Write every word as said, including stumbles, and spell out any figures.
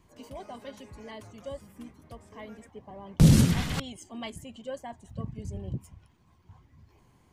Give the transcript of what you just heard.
If you want our friendship to last, you just need to stop carrying this tape around. And please, for my sake, you just have to stop using it.